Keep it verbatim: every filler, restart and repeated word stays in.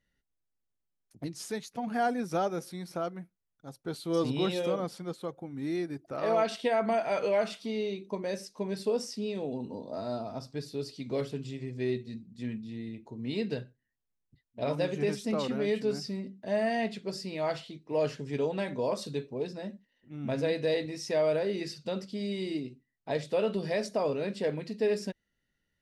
A gente se sente tão realizado assim, sabe? As pessoas Sim, gostando eu, assim da sua comida e eu tal. acho que a, ma- eu acho que comece, começou assim, o- a- as pessoas que gostam de viver de, de, de comida. Elas Donos devem de ter esse restaurante, sentimento né? assim. É, tipo assim, eu acho que, lógico, virou um negócio depois, né? Mas a Uhum. ideia inicial era isso. Tanto que a história do restaurante é muito interessante.